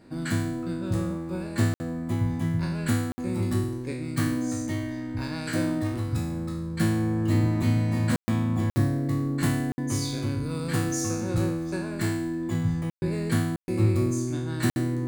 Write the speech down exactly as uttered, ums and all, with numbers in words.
Struggles of life with these minds.